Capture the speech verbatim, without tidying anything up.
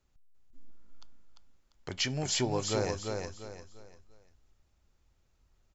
почему все лагает